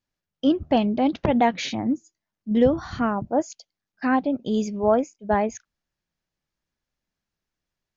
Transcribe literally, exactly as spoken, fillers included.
In Pendant Productions' "Blue Harvest", Carden is voiced by Scott.